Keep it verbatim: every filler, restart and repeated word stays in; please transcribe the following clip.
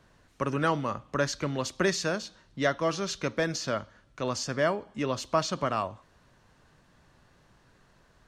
Perdoneu-me, però és que amb les presses hi ha coses que pensa que les sabeu i les passa per alt.